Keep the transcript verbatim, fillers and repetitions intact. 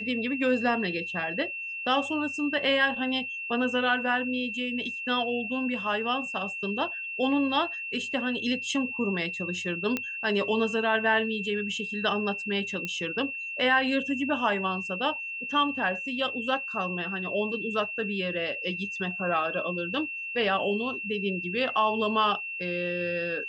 dediğim gibi gözlemle geçerdi. Daha sonrasında eğer hani bana zarar vermeyeceğine ikna olduğum bir hayvansa aslında onunla işte hani iletişim kurmaya çalışırdım. Hani ona zarar vermeyeceğimi bir şekilde anlatmaya çalışırdım. Eğer yırtıcı bir hayvansa da tam tersi ya uzak kalmaya hani ondan uzakta bir yere e, gitme kararı alırdım veya onu dediğim gibi avlama e,